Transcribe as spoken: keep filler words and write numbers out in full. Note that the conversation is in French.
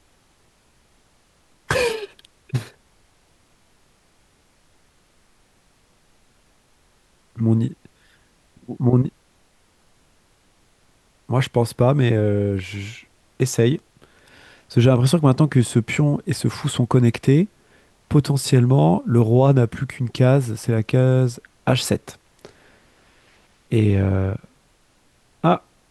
Mon, i- mon, i- Moi, je pense pas, mais euh, je- je- essaye. Parce que j'ai l'impression que maintenant que ce pion et ce fou sont connectés, potentiellement, le roi n'a plus qu'une case, c'est la case H sept. Et euh, ah,